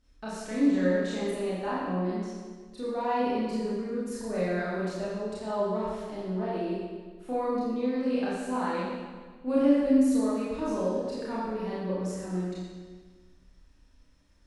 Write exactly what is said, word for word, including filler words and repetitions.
A stranger chancing at that moment to ride into the rude square on which the Hotel Rough and Ready formed nearly a side, would have been sorely puzzled to comprehend what was coming.